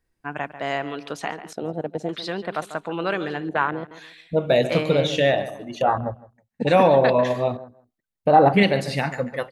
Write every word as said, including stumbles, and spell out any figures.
Avrebbe molto senso, no, sarebbe semplicemente pasta pomodoro e melanzane. Vabbè, il tocco da chef, Ehm diciamo. Però però alla fine penso sia anche un piatto